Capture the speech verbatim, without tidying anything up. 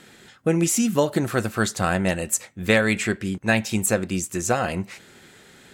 When we see Vulcan for the first time and its very trippy nineteen seventies design,